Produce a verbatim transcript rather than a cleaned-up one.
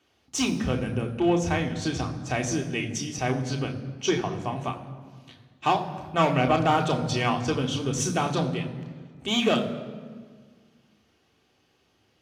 尽可能的多参与市场，才是累积财务资本最好的方法。好，那我们来帮大家总结啊、哦、这本书的四大重点。第一个，